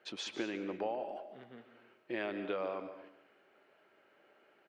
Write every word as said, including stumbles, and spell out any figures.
of spinning the ball. Mm-hmm. And um,